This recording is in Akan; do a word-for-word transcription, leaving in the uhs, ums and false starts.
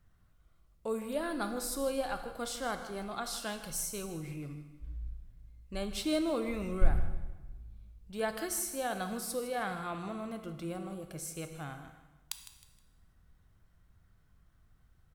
Owia na hoso yɛ akokɔsrade no ahyran kɛse wɔ wiem. Nantwie no ɔrenwura. Dua kɛse a na hoso yɛ ahammono ne dodoe no yɛ kɛse paa.